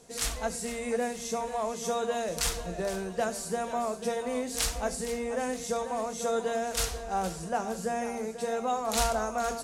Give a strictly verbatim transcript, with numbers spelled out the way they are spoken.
اسیر شما شده دل دست ما که نیست، اسیر شما شده از لحظه ای که با حرمت